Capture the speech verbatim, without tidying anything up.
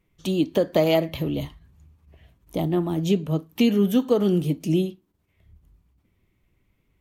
ती इथं तयार ठेवल्या. त्यानं माझी भक्ती रुजू करून घेतली.